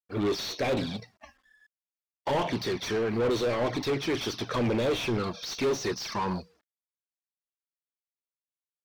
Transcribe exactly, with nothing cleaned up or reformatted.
who has studied architecture. And what is our architecture? It's just a combination of skill sets from